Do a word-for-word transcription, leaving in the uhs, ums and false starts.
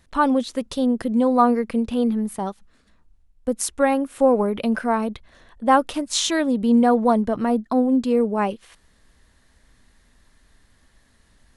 upon which the king could no longer contain himself, but sprang forward and cried, "Thou canst surely be no one but my own dear wife."